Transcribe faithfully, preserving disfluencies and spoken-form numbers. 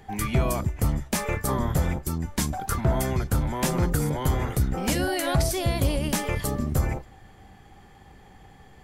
New York, uh, come on, come on, come on. New York City.